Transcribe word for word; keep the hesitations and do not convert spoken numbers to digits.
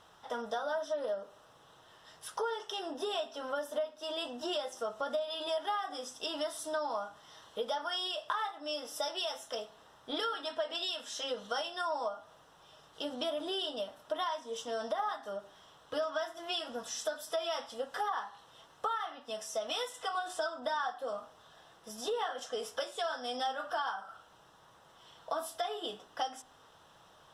Там доложил. Скольким детям возвратили детство, подарили радость и весну. Рядовые армии советской, люди, победившие в войну. И в Берлине в праздничную дату был воздвигнут, чтоб стоять века, памятник советскому солдату с девочкой, спасенной на руках. Он стоит, как